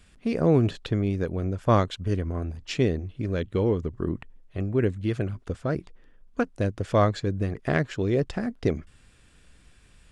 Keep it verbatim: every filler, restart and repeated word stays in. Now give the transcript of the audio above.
He owned to me that when the fox bit him on the chin, he let go of the brute and would have given up the fight, but that the fox had then actually attacked him.